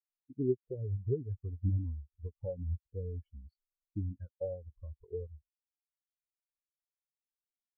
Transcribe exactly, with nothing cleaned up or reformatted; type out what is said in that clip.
It will require a great effort of memory to recall my explorations, being at all the proper order.